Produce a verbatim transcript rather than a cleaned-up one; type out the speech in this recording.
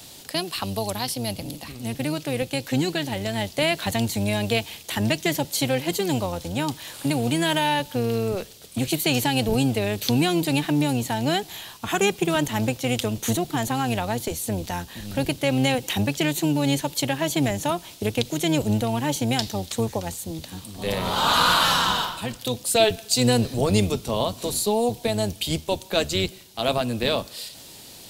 반복을 하시면 됩니다. 네, 그리고 또 이렇게 근육을 단련할 때 가장 중요한 게 단백질 섭취를 해주는 거거든요. 근데 우리나라 그 육십 세 이상의 노인들 두 명 중에 한 명 이상은 하루에 필요한 단백질이 좀 부족한 상황이라고 할 수 있습니다. 그렇기 때문에 단백질을 충분히 섭취를 하시면서 이렇게 꾸준히 운동을 하시면 더욱 좋을 것 같습니다. 네. 팔뚝살 찌는 원인부터 또 쏙 빼는 비법까지 알아봤는데요.